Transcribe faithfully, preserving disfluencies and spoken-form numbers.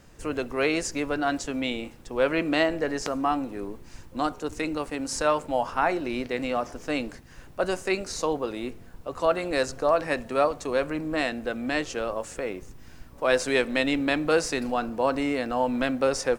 through the grace given unto me, to every man that is among you, not to think of himself more highly than he ought to think, but to think soberly, according as God had dealt to every man the measure of faith. For as we have many members in one body, and all members have